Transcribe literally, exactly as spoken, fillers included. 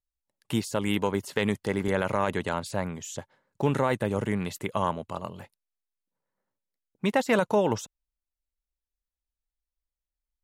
Kissa Liibovits venytteli vielä raajojaan sängyssä, kun Raita jo rynnisti aamupalalle. Mitä siellä koulussa?